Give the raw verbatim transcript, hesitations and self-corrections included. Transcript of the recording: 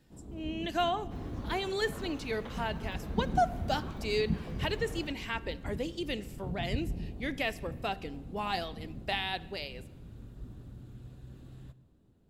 Nicole, I am listening to your podcast. What the fuck, dude? How did this even happen? Are they even friends? Your guests were fucking wild in bad ways.